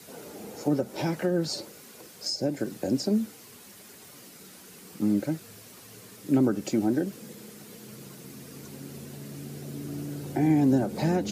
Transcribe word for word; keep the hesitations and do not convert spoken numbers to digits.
For the Packers, Cedric Benson. Okay. Number to two hundred. And then a patch